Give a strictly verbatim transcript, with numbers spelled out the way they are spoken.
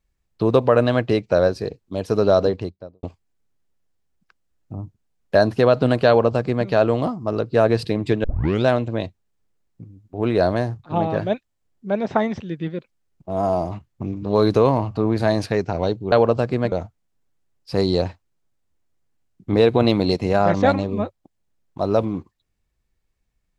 तू तो पढ़ने में ठीक था वैसे, मेरे से तो ज़्यादा ही ठीक था तू। हाँ। टेंथ के बाद तूने क्या बोला था कि मैं क्या लूंगा, मतलब कि आगे स्ट्रीम चेंज इलेवेंथ में? भूल गया मैं तूने हाँ, क्या। मैं मैंने साइंस ली थी फिर। हाँ, वही तो। तू भी साइंस का ही था भाई, पूरा बोला था कि मैं क्या। सही है। मेरे को नहीं मिली थी यार, वैसे यार मैंने भी। म- मतलब